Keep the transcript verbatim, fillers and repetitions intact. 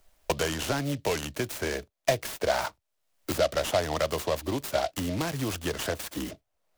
Podejrzani politycy ekstra. Zapraszają Radosław Gruca i Mariusz Gierszewski.